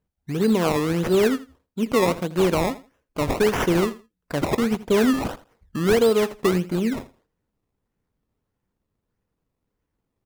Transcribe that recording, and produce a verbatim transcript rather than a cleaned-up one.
Mlima wa Winzol, mto wa Kagera, Kasese, Kasuri Tombs, Meru Rock Painting,